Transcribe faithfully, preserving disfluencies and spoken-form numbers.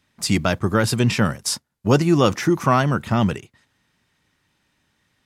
To you by Progressive Insurance. Whether you love true crime or comedy,